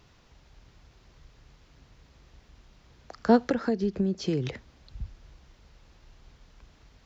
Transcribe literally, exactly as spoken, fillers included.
как проходить метель